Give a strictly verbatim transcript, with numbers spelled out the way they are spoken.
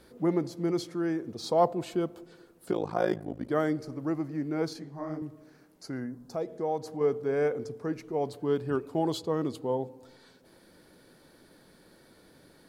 women's ministry and discipleship. Phil Haig will be going to the Riverview Nursing Home to take God's word there and to preach God's word here at Cornerstone as well.